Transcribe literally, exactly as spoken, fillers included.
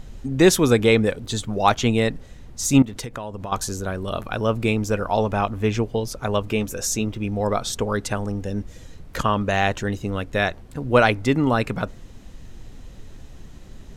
this was a game that just watching it seemed to tick all the boxes that I love. I love games that are all about visuals. I love games that seem to be more about storytelling than combat or anything like that. What I didn't like about